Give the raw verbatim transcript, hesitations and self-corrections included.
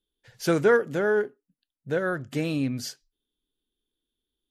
So their their their games